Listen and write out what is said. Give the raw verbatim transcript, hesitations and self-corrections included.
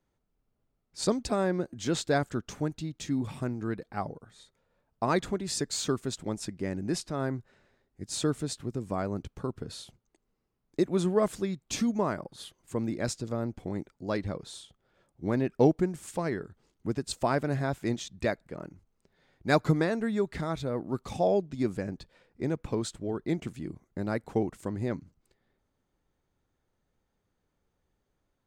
Sometime just after twenty-two hundred hours, I twenty-six surfaced once again, and this time it surfaced with a violent purpose. It was roughly two miles from the Estevan Point Lighthouse when it opened fire with its five and a half inch deck gun. Now, Commander Yokata recalled the event in a post-war interview, and I quote from him.